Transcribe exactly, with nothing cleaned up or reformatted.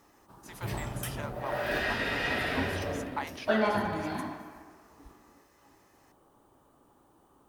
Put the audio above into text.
Sie verstehen sicher, warum der Landwirtschaftsausschuss einstimmig für diesen